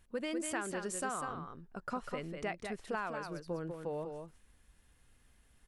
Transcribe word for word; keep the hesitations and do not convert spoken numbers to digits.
Within, Within sounded, sounded a psalm. A coffin, a coffin decked, decked with flowers, flowers was borne forth.